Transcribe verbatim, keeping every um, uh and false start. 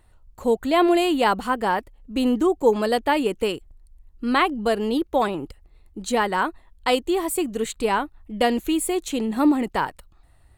खोकल्यामुळे या भागात बिंदू कोमलता येते, मॅकबर्नी पॉइंट, ज्याला ऐतिहासिकदृष्ट्या डन्फीचे चिन्ह म्हणतात.